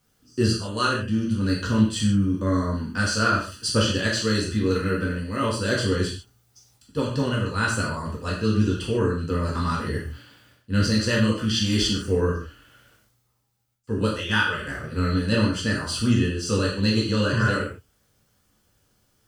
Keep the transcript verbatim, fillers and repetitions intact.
is a lot of dudes when they come to um, S F, especially the X-rays, the people that have never been anywhere else, the X-rays, don't don't ever last that long. But like they'll do the tour and they're like, I'm out of here. You know what I'm saying? Because they have no appreciation for for what they got right now. You know what I mean? They don't understand how sweet it is. So like when they get yelled at, because they're